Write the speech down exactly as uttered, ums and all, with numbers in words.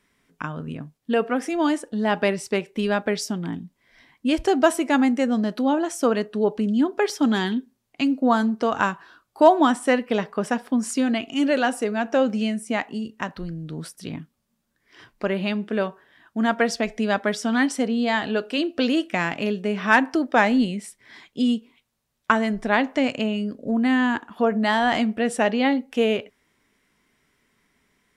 audio. Lo próximo es la perspectiva personal. Y esto es básicamente donde tú hablas sobre tu opinión personal en cuanto a cómo hacer que las cosas funcionen en relación a tu audiencia y a tu industria. Por ejemplo, una perspectiva personal sería lo que implica el dejar tu país y adentrarte en una jornada empresarial que